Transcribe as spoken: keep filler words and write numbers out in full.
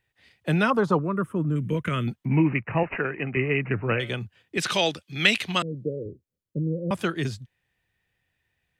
And now there's a wonderful new book on movie culture in the age of Reagan. It's called Make My Day, and the author is